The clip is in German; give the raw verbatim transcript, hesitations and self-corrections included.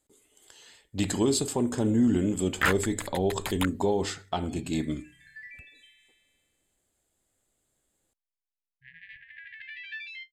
Die Größe von Kanülen wird häufig auch in Gauge angegeben.